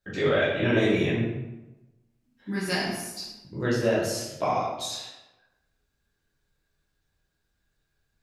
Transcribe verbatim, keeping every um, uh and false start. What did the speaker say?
do it. You know what I mean? Resist. Resist thought.